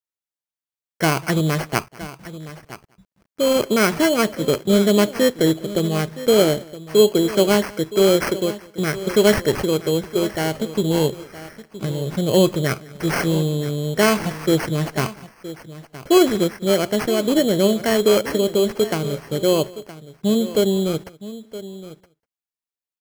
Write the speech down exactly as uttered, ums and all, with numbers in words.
がありました。で、まあさんがつで年度末ということもあって、すごく忙しくて、仕事、まあ忙しく仕事をしていた時に、あの、その大きな地震が発生しました。当時ですね、私はビルのよんかいで仕事をしてたんですけど、本当にね、本当にね、